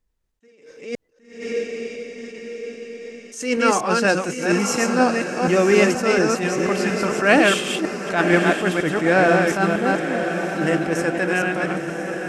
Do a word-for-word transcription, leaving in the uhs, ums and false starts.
Sí, no, o sea, te estoy diciendo, yo vi esto de cien por ciento fresh, cambió mi perspectiva de Adam Sandler, le empecé a tener